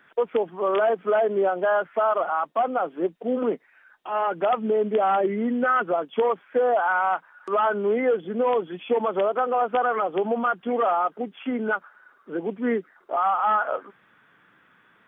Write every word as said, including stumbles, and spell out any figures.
source of lifeline yanga yasara hapana zvekumwe. Uh, government haina zvachose uh, vanhu iye zvino zvishoma zvavakanga vasara nazvo mumatura hakuchina zvekuti uh, uh,